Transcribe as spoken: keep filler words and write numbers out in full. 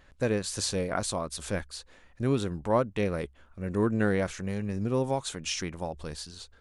That is to say, I saw its effects, and it was in broad daylight, on an ordinary afternoon, in the middle of Oxford Street of all places.